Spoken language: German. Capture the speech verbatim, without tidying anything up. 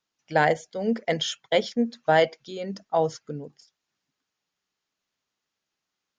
Leistung entsprechend weitgehend ausgenutzt.